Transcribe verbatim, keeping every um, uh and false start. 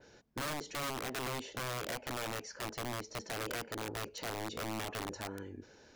Mainstream evolutionary economics continues to study economic change in modern time.